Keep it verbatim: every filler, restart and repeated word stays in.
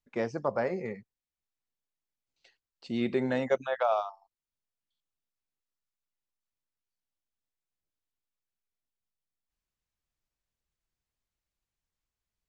कैसे पता है ये? चीटिंग नहीं करने का।